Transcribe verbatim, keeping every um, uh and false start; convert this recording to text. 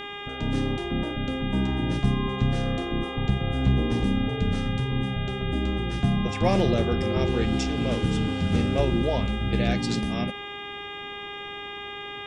The throttle lever can operate in two modes. In mode one, it acts as an on